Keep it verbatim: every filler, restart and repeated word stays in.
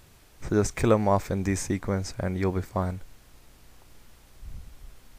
So just kill them off in this sequence and you'll be fine.